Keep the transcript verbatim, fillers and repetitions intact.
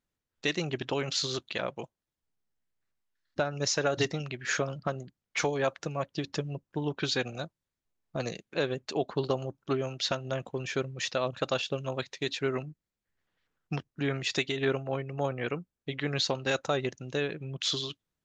Dediğin gibi doyumsuzluk ya bu. Ben mesela dediğim gibi şu an hani çoğu yaptığım aktivite mutluluk üzerine. Hani evet, okulda mutluyum, senden konuşuyorum, işte arkadaşlarımla vakit geçiriyorum. Mutluyum, işte geliyorum oyunumu oynuyorum. E günün sonunda yatağa girdiğimde mutsuz,